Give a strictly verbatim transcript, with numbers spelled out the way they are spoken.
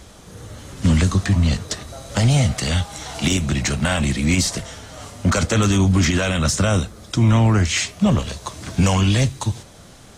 Non leggo più niente, ma niente, eh? Libri, giornali, riviste, un cartello di pubblicità nella strada. Tu non lo leggi? Non lo leggo, non leggo